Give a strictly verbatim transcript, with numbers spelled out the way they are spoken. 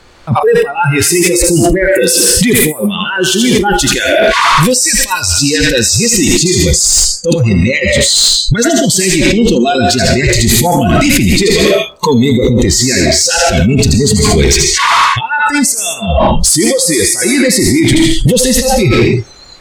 a preparar receitas completas de forma ágil e prática. Você faz dietas restritivas, toma remédios, mas não consegue controlar a diabetes de forma definitiva? Comigo acontecia exatamente a mesma coisa. Atenção! Se você sair desse vídeo, você está perdendo.